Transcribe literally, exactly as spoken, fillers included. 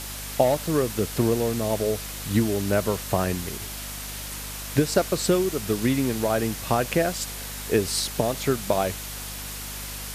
author of the thriller novel You Will Never Find Me. This episode of the Reading and Writing Podcast is sponsored by